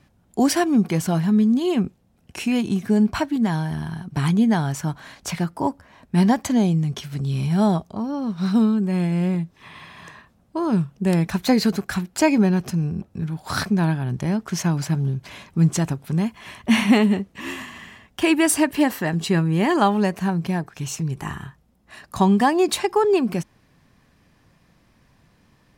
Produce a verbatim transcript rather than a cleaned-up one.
오삼님께서 현미님, 귀에 익은 팝이 나, 많이 나와서 제가 꼭 맨하튼에 있는 기분이에요. 어, 네. 어, 네. 갑자기 저도 갑자기 맨하튼으로 확 날아가는데요. 구사오삼님 문자 덕분에. 케이비에스 해피 에프엠 주현미의 러브레터 함께하고 계십니다. 건강이 최고님께서